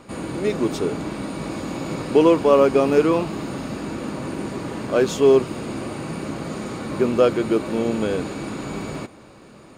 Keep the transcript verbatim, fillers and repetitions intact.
Միգուցե բոլոր պարագաներում այսօր գնդակը գտնվում է